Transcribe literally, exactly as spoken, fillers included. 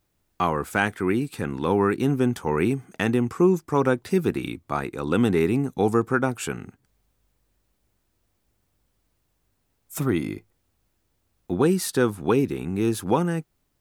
Our factory can lower inventory and improve productivity by eliminating overproduction. three. Waste of waiting is one activity